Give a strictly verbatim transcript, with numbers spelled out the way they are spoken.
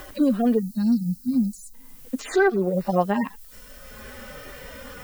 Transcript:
two hundred thousand points. It's surely worth all that.